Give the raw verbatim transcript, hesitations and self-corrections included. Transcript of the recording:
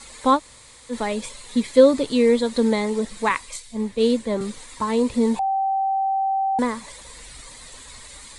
Following the device, he filled the ears of the men with wax and bade them bind him mask.